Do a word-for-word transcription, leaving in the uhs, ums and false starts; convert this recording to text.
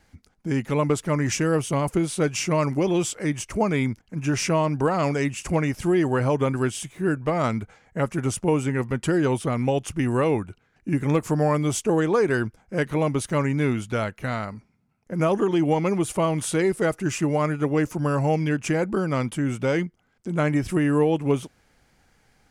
The Columbus County Sheriff's Office said Sean Willis, age twenty, and Jashawn Brown, age twenty-three, were held under a secured bond after disposing of materials on Maltsby Road. You can look for more on this story later at columbus county news dot com. An elderly woman was found safe after she wandered away from her home near Chadbourne on Tuesday. The ninety-three-year-old was